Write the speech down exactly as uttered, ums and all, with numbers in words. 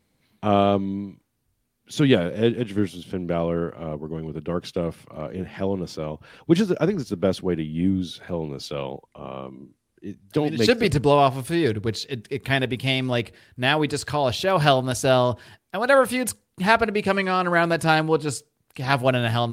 Um, so yeah, Edge versus Finn Balor. Uh, we're going with the dark stuff uh, in Hell in a Cell, which is I think that's the best way to use Hell in a Cell. Um, it don't. I mean, it make should the... be to blow off a feud, which it, it kind of became like. Now we just call a show Hell in a Cell, and whatever feuds happen to be coming on around that time, we'll just have one in a Hell